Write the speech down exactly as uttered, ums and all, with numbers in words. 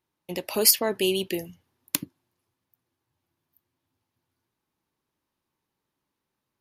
the post-war baby boom.